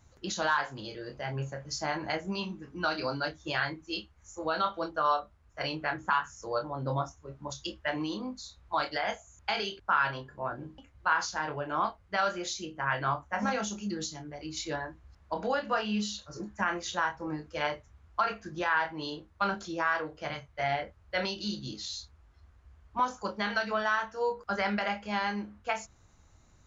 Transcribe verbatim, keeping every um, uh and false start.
és a lázmérő természetesen, ez mind nagyon nagy hiányzik, szóval naponta szerintem százszor mondom azt, hogy most éppen nincs, majd lesz. Elég pánik van. Vásárolnak, de azért sétálnak, tehát nagyon sok idős ember is jön. A boltba is, az utcán is látom őket, alig tud járni, van, aki járókerettel, de még így is. Maszkot nem nagyon látok, az embereken kezd